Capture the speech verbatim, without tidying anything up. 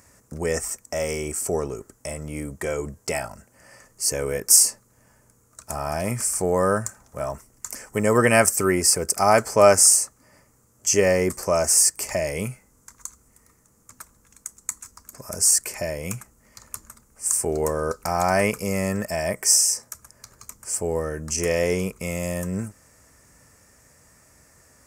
with a for loop, and you go down. So it's I for, well, we know we're going to have three, so it's I plus j plus k plus k for I in x for j in